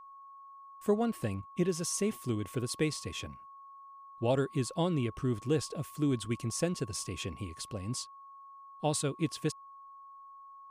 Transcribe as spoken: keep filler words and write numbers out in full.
For one thing, it is a safe fluid for the space station. Water is on the approved list of fluids we can send to the station, he explains. Also, its vis-